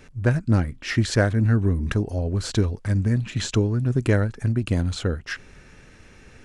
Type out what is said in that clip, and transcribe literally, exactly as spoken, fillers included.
That night she sat in her room till all was still, and then she stole into the garret and began a search.